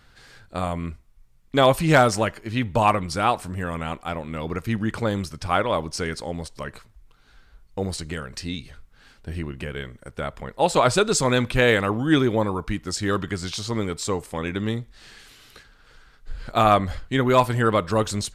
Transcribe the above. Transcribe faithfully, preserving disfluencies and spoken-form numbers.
Um, now, if he has, like, if he bottoms out from here on out, I don't know. But if he reclaims the title, I would say it's almost like, almost a guarantee that he would get in at that point. Also, I said this on M K, and I really want to repeat this here because it's just something that's so funny to me. Um, you know, we often hear about drugs and